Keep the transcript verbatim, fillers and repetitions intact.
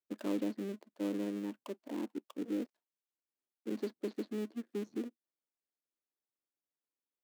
acá ya se mete todo lo del narcotráfico y eso. Entonces pues es muy difícil.